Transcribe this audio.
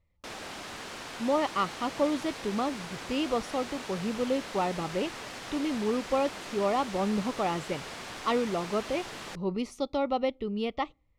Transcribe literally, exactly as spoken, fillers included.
মই আশা কৰোঁ যে তোমাক গোটেই বছৰটো পঢ়িবলৈ কোৱাৰ বাবে তুমি মোৰ ওপৰত চিঞৰা বন্ধ কৰা যেন আৰু লগতে ভৱিষ্যতৰ বাবে তুমি এটা